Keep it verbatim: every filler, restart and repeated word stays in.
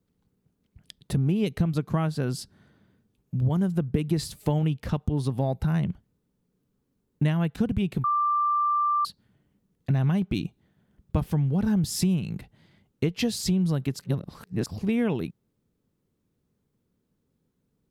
To me, it comes across as one of the biggest phony couples of all time. Now, I could be comp- and I might be, but from what I'm seeing, it just seems like it's, it's clearly